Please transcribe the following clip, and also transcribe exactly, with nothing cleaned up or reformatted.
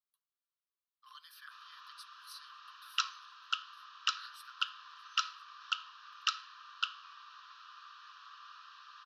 René Ferrier est expulsé en toute fin de rendez-vous, juste après.